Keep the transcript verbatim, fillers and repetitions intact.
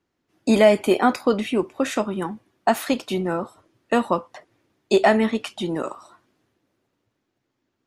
Il a été introduit au Proche-Orient, Afrique du Nord, Europe et Amérique du Nord.